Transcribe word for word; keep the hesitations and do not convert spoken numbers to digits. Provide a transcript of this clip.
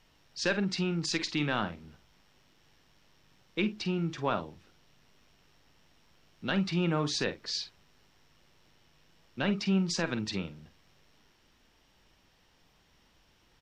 seventeen sixty-nine, eighteen twelve, nineteen oh six, nineteen seventeen.